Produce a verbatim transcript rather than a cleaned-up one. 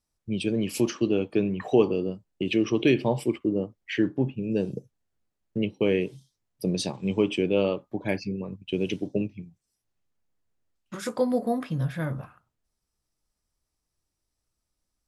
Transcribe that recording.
你觉得你付出的跟你获得的，也就是说对方付出的是不平等的，你会怎么想？你会觉得不开心吗？你会觉得这不公平吗？不是公不公平的事儿吧？